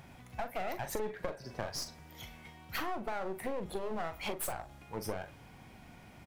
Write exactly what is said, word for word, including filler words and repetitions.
Okay. I say we put that to the test. How about we play a game of heads up? What's that?